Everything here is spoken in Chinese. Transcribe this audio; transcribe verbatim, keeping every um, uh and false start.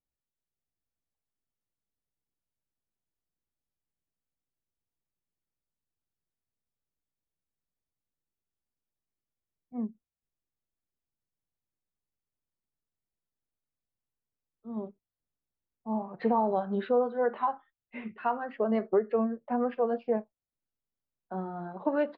嗯嗯。哦，知道了。你说的就是他，他们说那不是中，他们说的是，嗯、会不会